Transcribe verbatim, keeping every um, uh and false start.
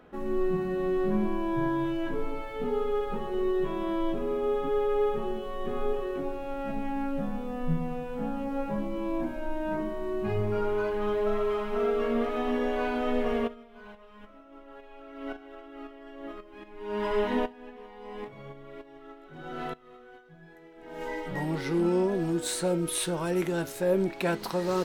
Bonjour, nous sommes sur Aligre F M quatre-vingts.